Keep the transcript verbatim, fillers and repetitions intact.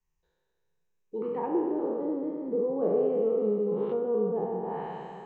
وبيتعامل بقى قدام الناس ان هو ايه الراجل المحترم بقى.